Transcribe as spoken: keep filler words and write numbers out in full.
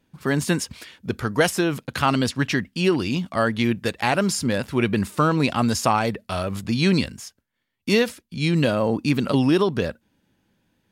For instance, the progressive economist Richard Ely argued that Adam Smith would have been firmly on the side of the unions. If you know even a little bit